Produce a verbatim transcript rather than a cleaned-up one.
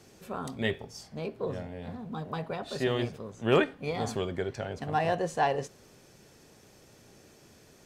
From? Naples. Naples. Yeah, yeah. yeah. My, my grandpa's from Naples. Really? Yeah. That's where the good Italians come from. And my other side is